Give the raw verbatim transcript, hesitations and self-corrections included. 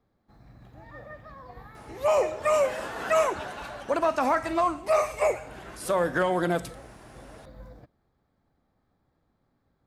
What about the Harkin loan? Sorry, girl, we're gonna have to...